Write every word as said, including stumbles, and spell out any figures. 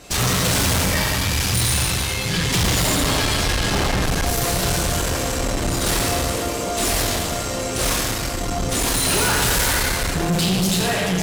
Team's turret has